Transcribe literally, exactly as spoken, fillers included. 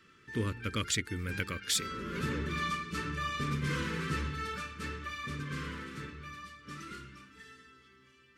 kaksituhattakaksikymmentäkaksi.